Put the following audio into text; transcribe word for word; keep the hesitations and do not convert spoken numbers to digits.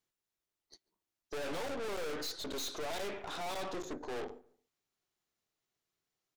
There are no words to describe how difficult